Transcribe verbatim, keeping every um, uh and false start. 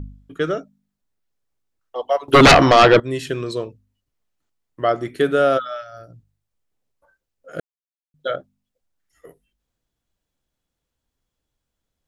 كده. برضه لا، ما عجبنيش النظام. بعد كده لا.